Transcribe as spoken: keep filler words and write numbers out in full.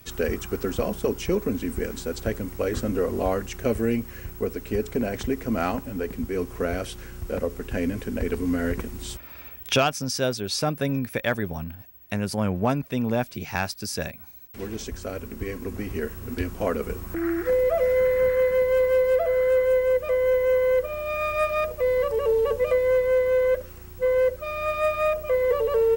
States, but there's also children's events that's taking place under a large covering where the kids can actually come out and they can build crafts that are pertaining to Native Americans. Johnson says there's something for everyone, and there's only one thing left he has to say. We're just excited to be able to be here and be a part of it.